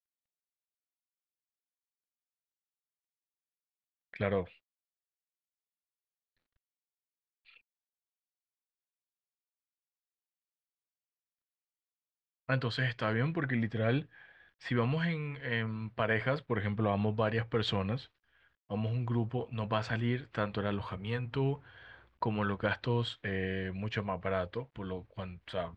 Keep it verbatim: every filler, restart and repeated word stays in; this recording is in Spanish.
Claro, ah, entonces está bien porque literal, si vamos en, en parejas, por ejemplo, vamos varias personas, vamos un grupo, nos va a salir tanto el alojamiento como los gastos eh, mucho más barato, por lo cual,